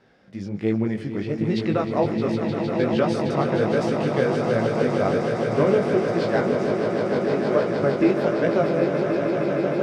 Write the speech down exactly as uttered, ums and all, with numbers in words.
Diesen Game-Winning-Figur. Ich hätte nicht gedacht, auch dass wenn Justin Tucker der beste Kicker ist in der N F L gerade. neunundfünfzig Jahre. Bei den Wetterfällen